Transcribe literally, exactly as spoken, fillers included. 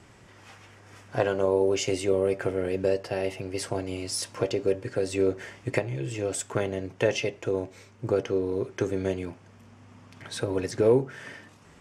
I don't know which is your recovery, but I think this one is pretty good because you you can use your screen and touch it to go to to the menu. So let's go.